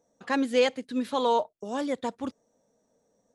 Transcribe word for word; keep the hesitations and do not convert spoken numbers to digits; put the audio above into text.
a camiseta e tu me falou: "Olha, tá por